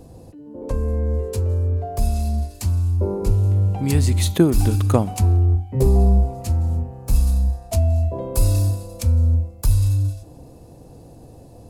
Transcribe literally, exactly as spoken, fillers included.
music store dot com.